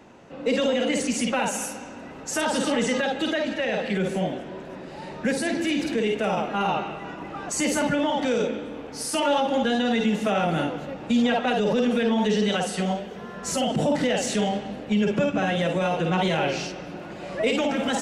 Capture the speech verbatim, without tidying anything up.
et de regarder ce qui s'y passe. Ça, ce sont les États totalitaires qui le font. Le seul titre que l'État a, c'est simplement que, sans la rencontre d'un homme et d'une femme, il n'y a pas de renouvellement des générations. Sans procréation, il ne peut pas y avoir de mariage. Et donc le principe